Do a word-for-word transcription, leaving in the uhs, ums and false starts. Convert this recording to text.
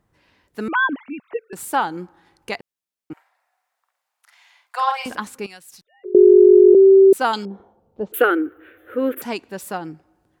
The, the Son gets. God is asking us to. Son, the Son, who'll take the Son?